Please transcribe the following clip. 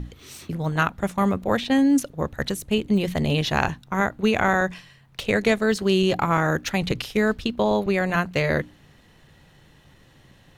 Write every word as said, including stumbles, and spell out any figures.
you will not perform abortions or participate in euthanasia. Our, we are caregivers. We are trying to cure people. We are not there